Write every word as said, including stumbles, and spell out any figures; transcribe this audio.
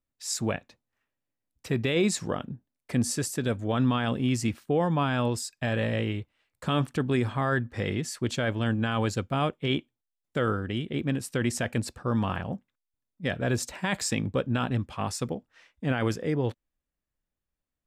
sweat. Today's run consisted of one mile easy, four miles at a comfortably hard pace, which I've learned now is about eight thirty, eight minutes, thirty seconds per mile. Yeah, that is taxing, but not impossible. And I was able